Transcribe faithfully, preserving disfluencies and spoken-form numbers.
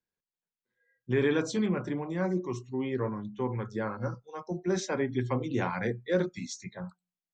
Le relazioni matrimoniali costruirono intorno a Diana una complessa rete familiare e artistica.